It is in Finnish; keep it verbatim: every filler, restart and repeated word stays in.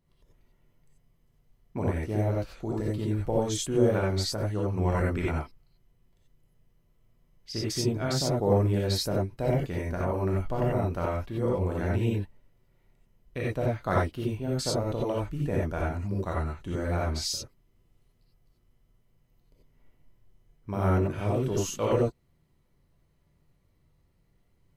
Monet jäävät kuitenkin pois työelämästä jo nuorempina. Siksi S A K:n mielestä tärkeintä on parantaa työoloja niin, että kaikki jaksavat olla pidempään mukana työelämässä. Maan hallitus odottaa